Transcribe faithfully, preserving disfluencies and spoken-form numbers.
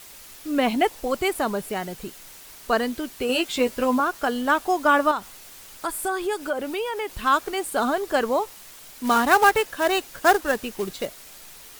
મહેનત પોતે સમસ્યા નથી, પરંતુ તે ક્ષેત્રોમાં કલાકો ગાળવા, અસહ્ય ગરમી અને થાકને સહન કરવો મારા માટે ખરેખર પ્રતિકૂળ છે.